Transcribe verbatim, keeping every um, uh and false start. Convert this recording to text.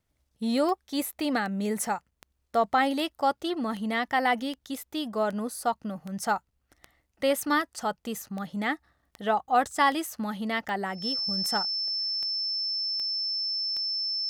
यो किस्तीमा मिल्छ, तपाईँले कति महिनाका लागि किस्ती गर्नु सक्नुहुन्छ, त्यसमा छत्तिस महिना र अठचालिस महिनाका लागि हुन्छ।